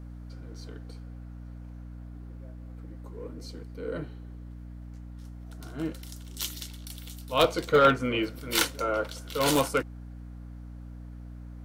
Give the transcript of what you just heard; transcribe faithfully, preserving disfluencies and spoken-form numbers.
Insert. Pretty cool insert there. Alright. Lots of cards in these in these packs. They're almost like